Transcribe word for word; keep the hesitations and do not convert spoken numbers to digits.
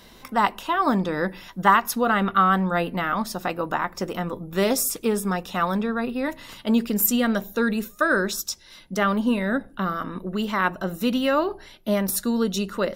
That calendar, that's what I'm on right now. So if I go back to the envelope, this is my calendar right here. And you can see on the thirty-first down here, um, we have a video and Schoology quiz.